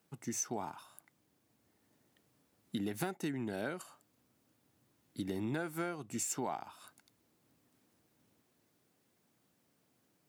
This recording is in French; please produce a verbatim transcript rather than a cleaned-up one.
du soir. Il est vingt et une heures. Il est neuf heures du soir.